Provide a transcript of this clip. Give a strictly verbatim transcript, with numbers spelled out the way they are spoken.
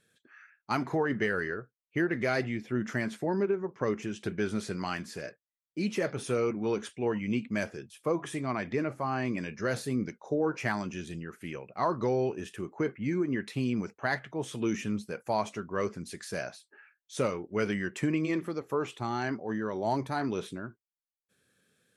I'm Corey Barrier, here to guide you through transformative approaches to business and mindset. Each episode will explore unique methods, focusing on identifying and addressing the core challenges in your field. Our goal is to equip you and your team with practical solutions that foster growth and success. So, whether you're tuning in for the first time or you're a longtime listener,